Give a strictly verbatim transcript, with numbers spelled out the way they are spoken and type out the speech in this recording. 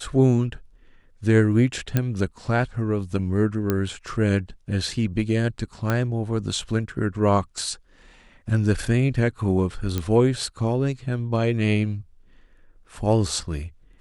swooned, there reached him the clatter of the murderer's tread as he began to climb over the splintered rocks, and the faint echo of his voice calling him by name. Falsely,